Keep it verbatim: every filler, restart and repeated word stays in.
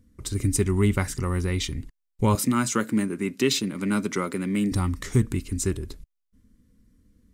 to consider revascularization, whilst NICE recommend that the addition of another drug in the meantime could be considered.